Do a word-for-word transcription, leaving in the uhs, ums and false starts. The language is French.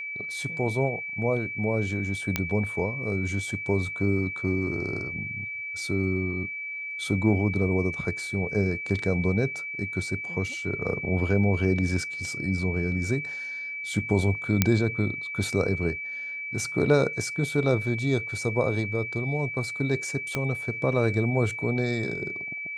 Mhm. Supposons, moi, moi je, je suis de bonne foi, euh, je suppose que, que euh, ce, ce gourou de la loi d'attraction est quelqu'un d'honnête et que ses Mhm. proches euh, ont vraiment réalisé ce qu'ils ils ont réalisé. Supposons que déjà que, que cela est vrai. Est-ce que là, est-ce que cela veut dire que ça va arriver à tout le monde? Parce que l'exception ne fait pas la règle. Moi, je connais, euh,